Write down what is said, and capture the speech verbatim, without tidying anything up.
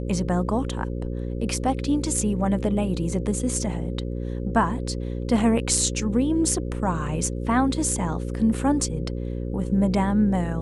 Isabel got up, expecting to see one of the ladies of the sisterhood, but, to her extreme surprise, found herself confronted with Madame Merle.